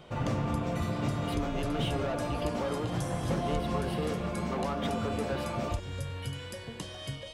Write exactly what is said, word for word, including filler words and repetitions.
इस मंदिर में शिवरात्रि के पर्व देश भर से भगवान शंकर के दर्शन